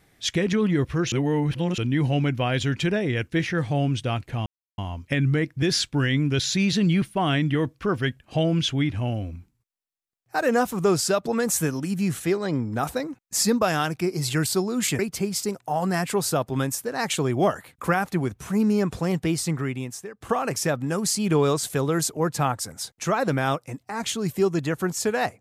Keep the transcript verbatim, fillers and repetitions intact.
Schedule your personal a new home advisor today at Fisher Homes dot com and make this spring the season you find your perfect home sweet home. Had enough of those supplements that leave you feeling nothing? Symbiotica is your solution. Great tasting, all-natural supplements that actually work. Crafted with premium plant-based ingredients, their products have no seed oils, fillers, or toxins. Try them out and actually feel the difference today.